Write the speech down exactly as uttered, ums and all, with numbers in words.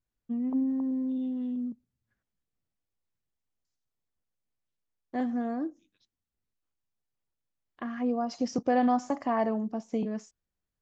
Hum, aham. Ah, eu acho que é super a nossa cara um passeio assim.